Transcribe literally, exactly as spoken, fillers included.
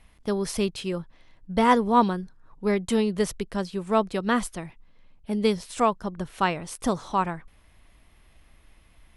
They will say to you, "Bad woman, we are doing this because you robbed your master," and then stroke up the fire still hotter.